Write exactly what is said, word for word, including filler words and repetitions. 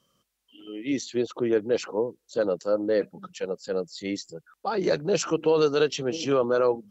Истинско и Агнешко, цената не е покачена, цената си е иста. Па и Агнешко, тоа да речеме жива мера